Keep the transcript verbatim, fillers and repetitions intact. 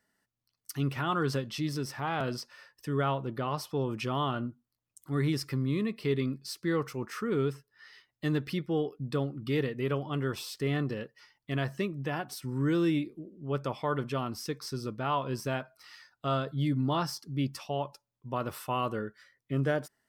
encounters that Jesus has throughout the Gospel of John, where he's communicating spiritual truth and the people don't get it. They don't understand it. And I think that's really what the heart of John six is about, is that uh, you must be taught by the Father. And that's